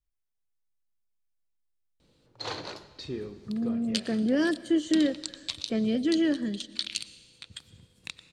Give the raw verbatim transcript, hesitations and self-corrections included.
嗯，感觉就是感觉就是很。